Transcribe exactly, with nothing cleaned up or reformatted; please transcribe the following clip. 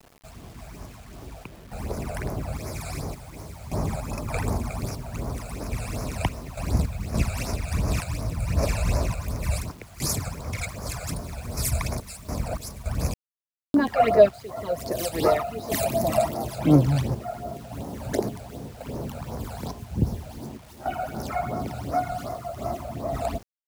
I'm not going to go too close to over there. Mm-hmm.